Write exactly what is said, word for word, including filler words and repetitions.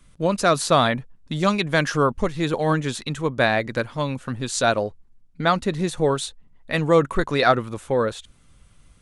Once outside, the young adventurer put his oranges into a bag that hung from his saddle, mounted his horse, and rode quickly out of the forest.